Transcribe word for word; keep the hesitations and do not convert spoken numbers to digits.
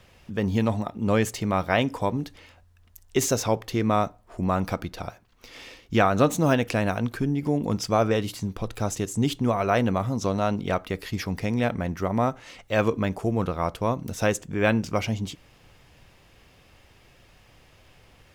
wenn hier noch ein neues Thema reinkommt, ist das Hauptthema Humankapital. Ja, ansonsten noch eine kleine Ankündigung, und zwar werde ich diesen Podcast jetzt nicht nur alleine machen, sondern ihr habt ja Kri schon kennengelernt, mein Drummer, er wird mein Co-Moderator. Das heißt, wir werden wahrscheinlich nicht